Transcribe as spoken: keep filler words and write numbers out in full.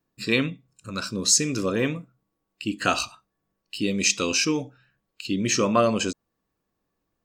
מקרים, אנחנו עושים דברים כי ככה. כי הם השתרשו, כי מישהו אמר לנו שזה